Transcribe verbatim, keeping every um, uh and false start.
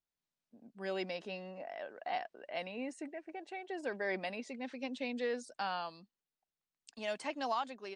really making any significant changes or very many significant changes. Um, you know, technologically,